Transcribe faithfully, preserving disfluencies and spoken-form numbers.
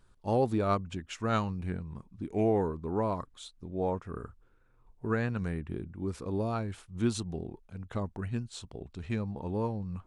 All the objects round him, the ore, the rocks, the water, were animated with a life visible and comprehensible to him alone.